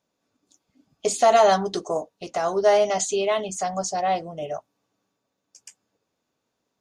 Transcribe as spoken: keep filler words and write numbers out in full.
Ez zara damutuko, eta udaren hasieran izango zara egunero.